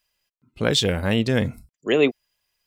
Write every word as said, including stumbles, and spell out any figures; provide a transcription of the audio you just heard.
Pleasure. How are you doing? Really